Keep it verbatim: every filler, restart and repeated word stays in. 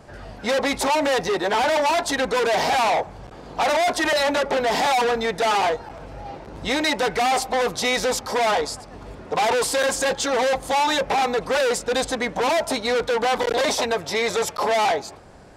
You'll be tormented, and I don't want you to go to hell. I don't want you to end up in hell when you die. You need the gospel of Jesus Christ. The Bible says, set your hope fully upon the grace that is to be brought to you at the revelation of Jesus Christ.